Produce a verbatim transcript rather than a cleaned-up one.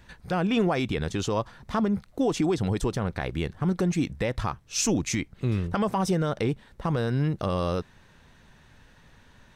那另外一点呢，就是说他们过去为什么会做这样的改变？他们根据 data 数据，嗯，他们发现呢，哎，他们呃。